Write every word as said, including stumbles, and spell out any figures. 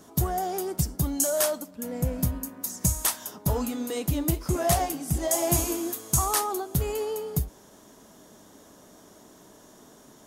way to another place. Oh, you're making me crazy. All I need